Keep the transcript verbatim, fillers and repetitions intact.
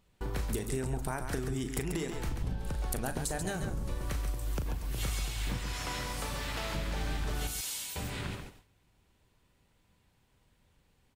Giới thiệu một pha tự hủy kinh điển, chúng ta cùng xem nhé.